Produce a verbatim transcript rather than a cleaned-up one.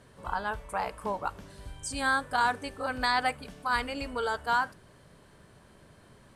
वाला ट्रैक होगा। जी हाँ, कार्तिक और नायरा की फाइनली मुलाकात